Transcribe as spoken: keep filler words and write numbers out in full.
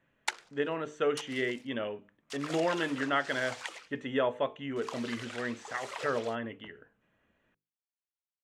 they don't associate, you know, in Norman, you're not going to get to yell fuck you at somebody who's wearing South Carolina gear.